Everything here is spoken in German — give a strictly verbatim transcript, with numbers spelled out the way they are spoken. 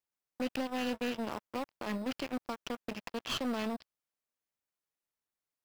Mittlerweile bilden auch Blogs einen wichtigen Faktor für die kritische Meinungsbildung.